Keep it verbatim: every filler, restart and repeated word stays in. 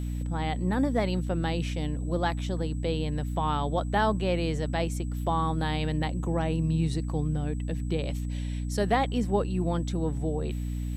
player, none of that information will actually be in the file. What they'll get is a basic file name and that grey musical note of death. So that is what you want to avoid.